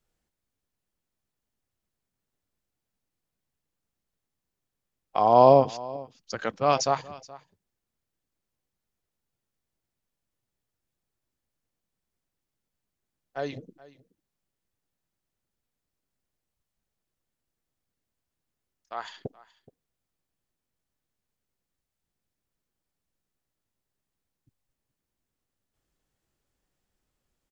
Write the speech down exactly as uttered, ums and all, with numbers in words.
اه، افتكرتها صح. ايوه. صح.